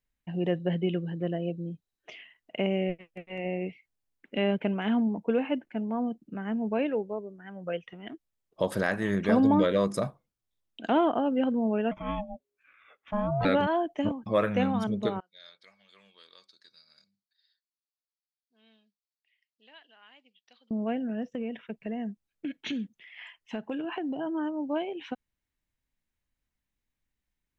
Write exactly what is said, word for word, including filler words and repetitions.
هو ده اتبهدلوا بهدلة يا ابني. آه آه آه، كان معاهم كل واحد، كان ماما معاه موبايل وبابا معاه موبايل، تمام. هو في العادي بياخدوا فهم موبايلات صح؟ اه اه بياخدوا موبايلات معاهم. فهم ده بقى تاهوا حوار ان تاهوا الناس عن ممكن بعض. تروح من غير موبايلات وكده. مم. لا لا عادي بتاخد موبايل، انا لسه جايلك في الكلام. فكل واحد بقى معاه موبايل.